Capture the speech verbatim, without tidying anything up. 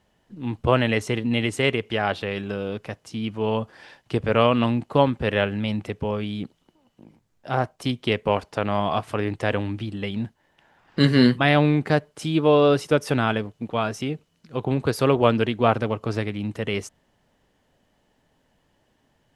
Un po' nelle serie, nelle serie piace il cattivo che però non compie realmente poi atti che portano a farlo diventare un villain, Mhm. ma è un cattivo situazionale quasi, o comunque solo quando riguarda qualcosa che gli interessa.